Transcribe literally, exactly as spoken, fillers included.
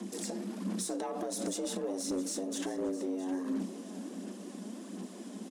So Dalpa's position is it's enshrined in the uh,